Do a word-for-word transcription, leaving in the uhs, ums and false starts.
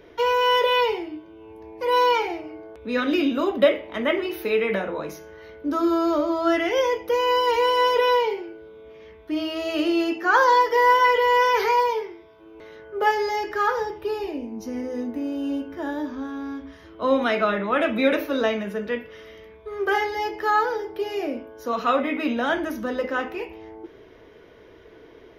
We only looped it and then we faded our voice. Oh my God, what a beautiful line, isn't it? So how did we learn this balka ke?